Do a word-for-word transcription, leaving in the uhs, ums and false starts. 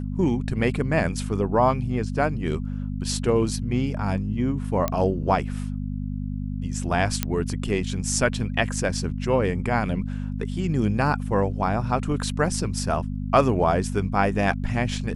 who, to make amends for the wrong he has done you, bestows me on you for a wife." These last words occasioned such an excess of joy in Ganem that he knew not for a while how to express himself otherwise than by that passionate